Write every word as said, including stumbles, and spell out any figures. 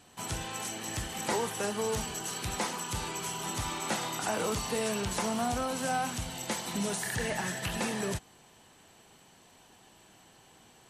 Espejo al hotel Zona Rosa, no sé aquí lo